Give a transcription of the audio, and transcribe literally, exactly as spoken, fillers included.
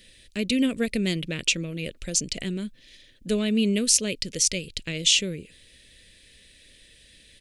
I do not recommend matrimony at present to Emma, though I mean no slight to the state, I assure you.